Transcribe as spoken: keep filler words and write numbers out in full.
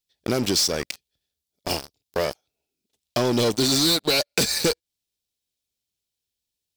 And I'm just like, oh, bruh, I don't know if this is it, bruh.